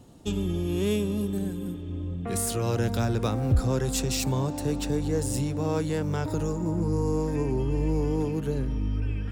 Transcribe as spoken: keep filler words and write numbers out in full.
اینه اصرار قلبم کار چشماته که یه زیبای مغروره.